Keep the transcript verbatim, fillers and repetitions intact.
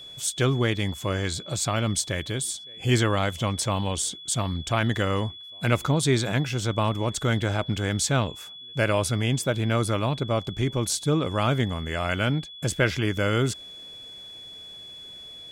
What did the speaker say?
still waiting for his asylum status. He's arrived on Samos some time ago, and of course he's anxious about what's going to happen to himself. That also means that he knows a lot about the people still arriving on the island, especially those